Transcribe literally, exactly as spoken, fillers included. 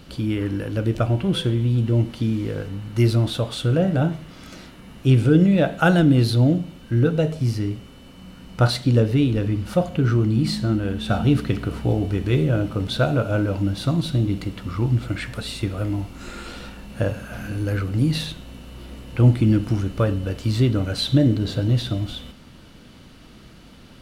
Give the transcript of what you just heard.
qui est l'abbé Parenteau, celui donc qui euh, désensorcelait, là, est venu à, à la maison le baptiser. Parce qu'il avait, il avait une forte jaunisse, hein, le, ça arrive quelquefois aux bébés, hein, comme ça, à leur naissance, hein, il était tout jaune, enfin je ne sais pas si c'est vraiment euh, la jaunisse. Donc il ne pouvait pas être baptisé dans la semaine de sa naissance.